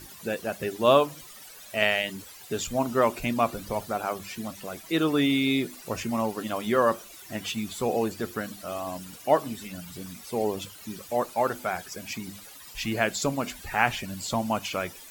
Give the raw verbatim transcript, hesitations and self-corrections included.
that, that they love. And this one girl came up and talked about how she went to like Italy, or she went over, you know, Europe, and she saw all these different um, art museums and saw all those these art artifacts, and she she had so much passion and so much like